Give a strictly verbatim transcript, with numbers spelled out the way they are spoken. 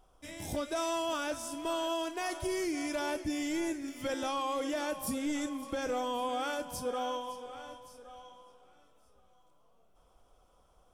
خدا از ما نگیرد این ولایت، این براءت را.